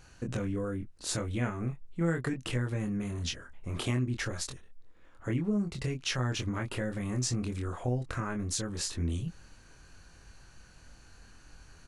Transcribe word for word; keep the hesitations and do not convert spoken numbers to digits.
Though you're so young, you are a good caravan manager and can be trusted. Are you willing to take charge of my caravans and give your whole time and service to me?